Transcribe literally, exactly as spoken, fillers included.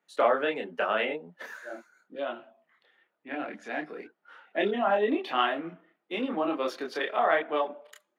starving and dying. Yeah, yeah, yeah, exactly. And, you know, at any time, any one of us could say, all right, well,